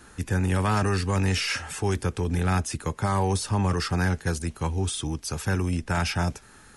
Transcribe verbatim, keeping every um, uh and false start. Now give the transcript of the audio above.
Íteni a városban, és folytatódni látszik a káosz, hamarosan elkezdik a hosszú utca felújítását.